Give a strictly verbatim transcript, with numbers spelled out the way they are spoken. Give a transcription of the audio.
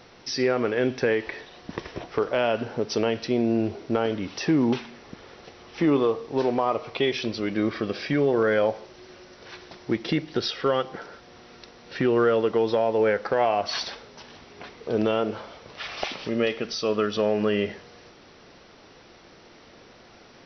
C M and intake for Ed. That's a nineteen ninety-two. A few of the little modifications we do for the fuel rail. We keep this front fuel rail that goes all the way across, and then we make it so there's only